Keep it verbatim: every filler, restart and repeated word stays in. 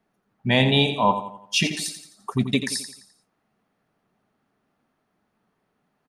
Many of Chick's critics